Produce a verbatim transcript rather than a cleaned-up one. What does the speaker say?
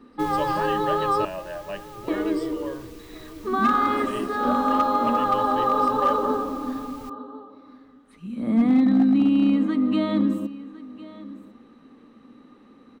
So how do you reconcile that? Like, where does your my faith from? The enemies against